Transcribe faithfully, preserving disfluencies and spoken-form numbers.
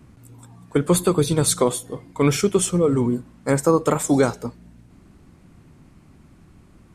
Quel posto così nascosto, conosciuto solo a lui, era stato trafugato!